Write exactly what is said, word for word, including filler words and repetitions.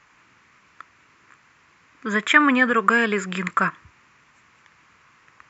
зачем мне другая лезгинка